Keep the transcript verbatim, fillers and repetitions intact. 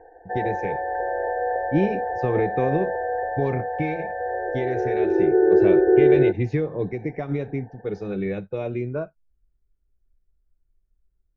quieres ser. Y sobre todo, ¿por qué quieres ser así? O sea, ¿qué beneficio o qué te cambia a ti tu personalidad toda linda